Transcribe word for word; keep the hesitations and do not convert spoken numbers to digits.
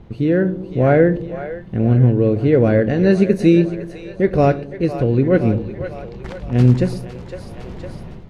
here wired and one whole row here wired, and as you can see, your clock is totally working. And just